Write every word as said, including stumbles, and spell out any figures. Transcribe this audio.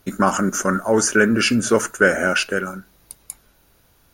Die machen von ausländischen Softwareherstellern.